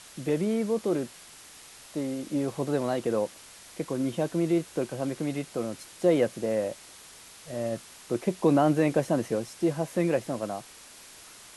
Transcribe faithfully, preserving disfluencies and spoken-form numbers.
ベビーボトルっていうほどでもないけど、結構 にひゃくミリリットル か さんびゃくミリリットル のちっちゃいやつで、えーっと結構何千円かしたんですよ。なな、はっせん円ぐらいしたのかな。